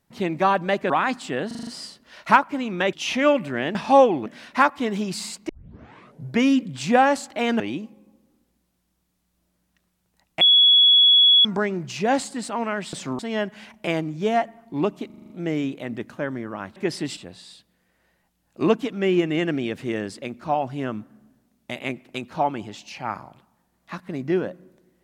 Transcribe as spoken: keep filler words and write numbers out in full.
can God make us righteous? How can He make children holy? How can He still be just and holy and bring justice on our sin and yet look at me and declare me righteous? Look at me, an enemy of His, and call him and, and call me His child. How can He do it?